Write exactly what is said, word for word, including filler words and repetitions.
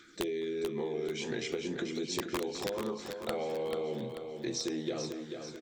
Et bon, j'imagine que je vais être circulé en train. Euh, et c'est, il y a un,